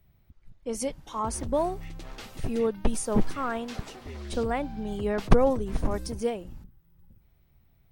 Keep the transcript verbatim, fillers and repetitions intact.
Is it possible, if you would be so kind, to lend me your Broly for today?